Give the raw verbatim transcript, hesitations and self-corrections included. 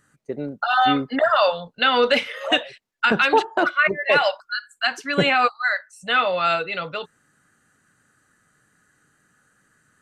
Didn't um, you? No, no. They, I, I'm just a hired help. That's that's really how it works. No, uh, you know, Bill.